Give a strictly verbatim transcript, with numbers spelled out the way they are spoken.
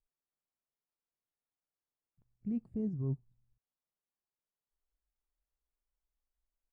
Click Facebook.